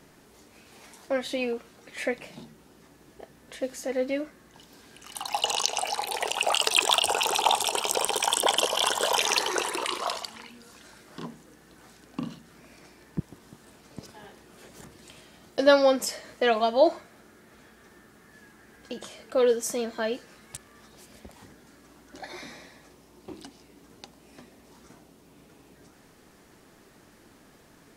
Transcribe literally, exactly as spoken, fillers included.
I want to show you a trick, tricks that I do. And then once they're level, they go to the same height.